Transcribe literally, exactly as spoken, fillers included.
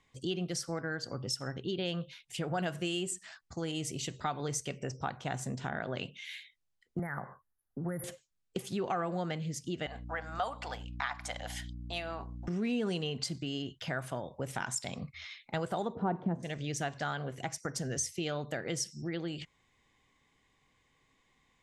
eating disorders or disordered eating. If you're one of these, please, you should probably skip this podcast entirely. Now, with if you are a woman who's even remotely active, you really need to be careful with fasting. And with all the podcast interviews I've done with experts in this field, there is really